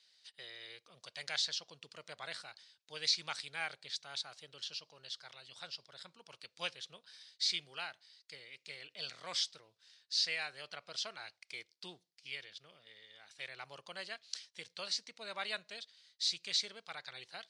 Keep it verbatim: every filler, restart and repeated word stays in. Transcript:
Eh, aunque tengas sexo con tu propia pareja, puedes imaginar que estás haciendo el sexo con Scarlett Johansson, por ejemplo, porque puedes, ¿no?, simular que, que el, el rostro sea de otra persona que tú quieres, ¿no?, eh, hacer el amor con ella. Es decir, todo ese tipo de variantes sí que sirve para canalizar